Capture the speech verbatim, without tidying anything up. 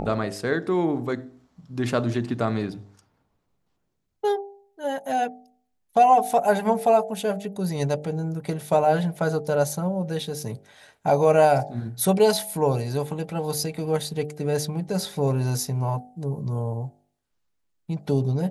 Dá mais certo ou vai deixar do jeito que tá mesmo? É, é, fala, fa- a gente- vamos falar com o chefe de cozinha. Dependendo do que ele falar, a gente faz alteração ou deixa assim. Agora, Sim. sobre as flores, eu falei pra você que eu gostaria que tivesse muitas flores assim no, no, no- em tudo, né?